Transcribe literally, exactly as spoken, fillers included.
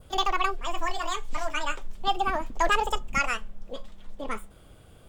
मैं तो उठा पड़ा हूं, भाई से फोन भी कर रहे हैं पर वो उठा नहीं रहा। मैं तुझे दिखाऊं तो उठा, मेरे से चल कार रहा है मेरे पास।